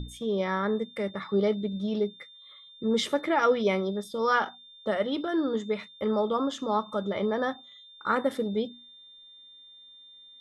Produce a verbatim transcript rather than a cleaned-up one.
انتي عندك تحويلات بتجيلك؟ مش فاكرة قوي يعني، بس هو تقريبا مش بيح... الموضوع مش معقد، لان انا قاعدة في البيت